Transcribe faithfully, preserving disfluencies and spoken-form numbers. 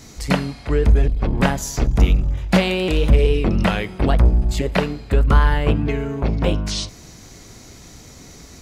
To prevent rusting. Hey, hey, Mark, what you think of my new mate?